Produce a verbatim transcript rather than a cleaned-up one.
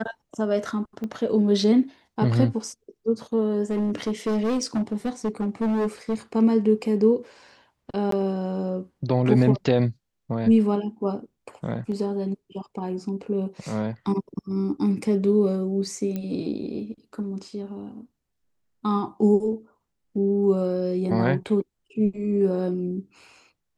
Ça va être à peu près homogène. Après, Mhm. pour ses autres euh, amis préférés, ce qu'on peut faire, c'est qu'on peut lui offrir pas mal de cadeaux euh, Dans le même pour, thème. Ouais, oui, voilà quoi, pour ouais, plusieurs années. Genre, par exemple, ouais. un, un- un cadeau euh, où c'est, comment dire, euh, un haut où euh, il y a Ouais. Naruto dessus. euh,